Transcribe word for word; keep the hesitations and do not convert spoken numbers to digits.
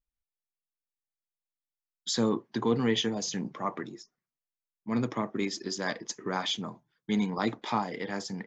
So the golden ratio has certain properties. One of the properties is that it's irrational, meaning like pi, it has an